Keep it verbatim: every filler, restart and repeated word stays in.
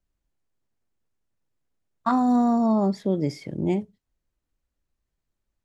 ああ、そうですよね。